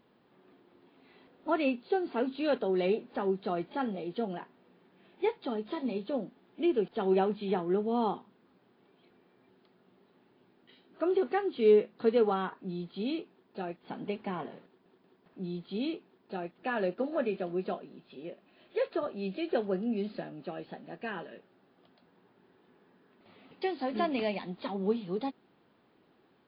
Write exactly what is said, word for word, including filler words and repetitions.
我哋遵守主嘅道理就在真理中啦，一在真理中呢度就有自由咯。咁就跟住佢哋話兒子在神的家裏，兒子在家裏，咁我哋就會作兒子啊！一作兒子就永遠常在神嘅家裏。遵守真理嘅人就會曉得